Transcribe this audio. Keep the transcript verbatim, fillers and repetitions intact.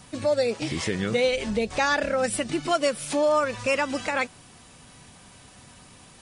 tipo de, sí, señor. de, de carro, ese tipo de Ford que era muy característico.